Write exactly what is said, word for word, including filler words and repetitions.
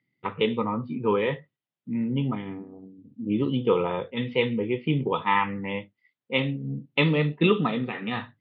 Đặc điểm của nó với chị rồi ấy. Ừm, nhưng mà ví dụ như, kiểu là, em xem mấy cái phim của Hàn nè, em em em cái lúc mà em rảnh nha